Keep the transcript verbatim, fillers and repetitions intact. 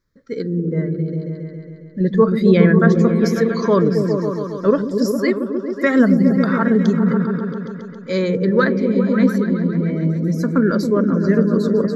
ال اللي تروح فيه، يعني ما ينفعش تروح في الصيف خالص، لو رُحت في الصيف فعلًا بتبقى حَر جدًا. آآ الوقت المناسب لل للسفر لأسوان أو زيارة الأقصر وأسوان